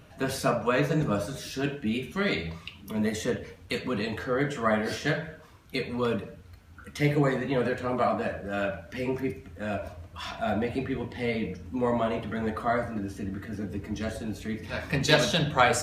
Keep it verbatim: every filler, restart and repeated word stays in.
The subways and the buses should be free, and they should. It would encourage ridership. It would take away the, you know, they're talking about that uh, paying people, uh, uh, making people pay more money to bring their cars into the city because of the congestion in the streets. Uh, congestion price.